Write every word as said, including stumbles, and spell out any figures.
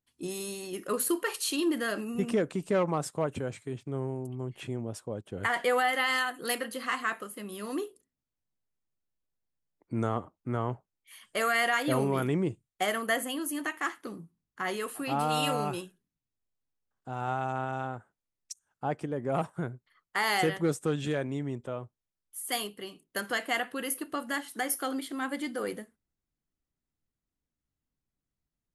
E eu super tímida. O que que é, hum, o que que é o mascote? Eu acho que a gente não, não tinha um mascote, eu ah, acho. Eu era. Lembra de Hi Happy Yumi? Não, não. Eu era a É um Yumi. anime? Era um desenhozinho da Cartoon. Aí eu fui de Ah, Yumi. ah, ah, que legal. Sempre Era, gostou de anime, então. sempre. Tanto é que era por isso que o povo da, da escola me chamava de doida.